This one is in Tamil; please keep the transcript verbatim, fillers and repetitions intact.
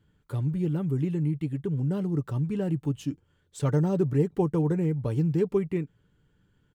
கம்பியெல்லாம் வெளில நீட்டிகிட்டு முன்னால ஒரு கம்பி லாரி போச்சு. சடனா அது பிரேக் போட்ட உடனே பயந்தே போயிட்டேன்.